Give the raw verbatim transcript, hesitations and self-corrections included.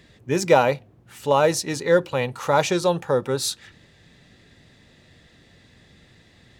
This guy flies his airplane, crashes on purpose,